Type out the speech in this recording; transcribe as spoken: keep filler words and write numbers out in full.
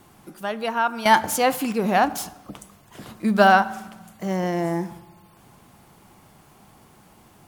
Weil wir haben ja sehr viel gehört über, äh,